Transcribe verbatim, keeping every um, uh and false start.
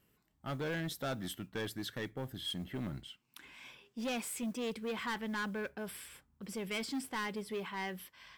Are there any studies to test this hypothesis in humans? Yes, indeed. We have a number of observation studies. We have